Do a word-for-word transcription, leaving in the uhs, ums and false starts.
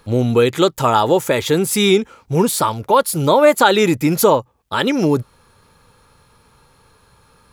मुंबयंतलो थळावो fashion scene म्हूण सामकोच नवे चाली रितींचो आनी मोदी